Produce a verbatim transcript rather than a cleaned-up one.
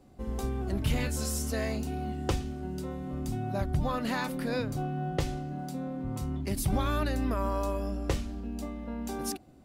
and can't sustain like one half could. It's wanting more.